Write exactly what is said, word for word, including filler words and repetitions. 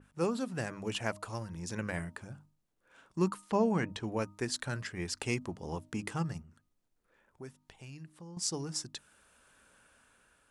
Those of them which have colonies in America look forward to what this country is capable of becoming with painful solicitude.